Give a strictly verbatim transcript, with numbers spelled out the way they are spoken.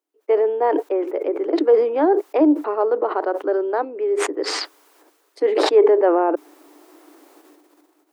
çiftliklerinden elde edilir ve dünyanın en pahalı baharatlarından birisidir. Türkiye'de de var.